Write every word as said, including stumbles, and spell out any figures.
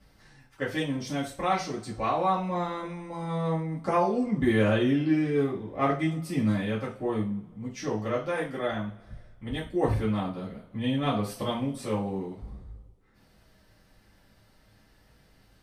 В кофейне начинают спрашивать, типа, а вам эм, эм, Колумбия или Аргентина? Я такой, мы что, в города играем? Мне кофе надо, мне не надо страну целую.